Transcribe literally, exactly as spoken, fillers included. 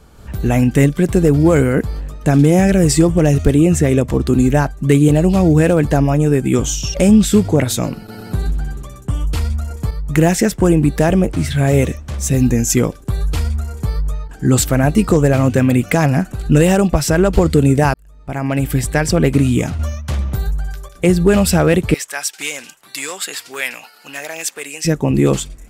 La intérprete de Word también agradeció por la experiencia y la oportunidad de llenar un agujero del tamaño de Dios en su corazón. Gracias por invitarme, Israel, sentenció. Los fanáticos de la norteamericana no dejaron pasar la oportunidad para manifestar su alegría. Es bueno saber que estás bien. Dios es bueno. Una gran experiencia con Dios